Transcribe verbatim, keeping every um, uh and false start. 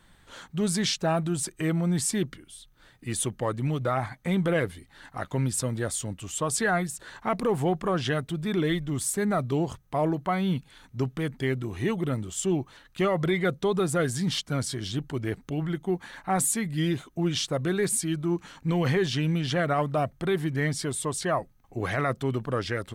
dos estados e municípios. Isso pode mudar em breve. A Comissão de Assuntos Sociais aprovou o projeto de lei do senador Paulo Paim, do P T do Rio Grande do Sul, que obriga todas as instâncias de poder público a seguir o estabelecido no regime geral da Previdência Social. O relator do projeto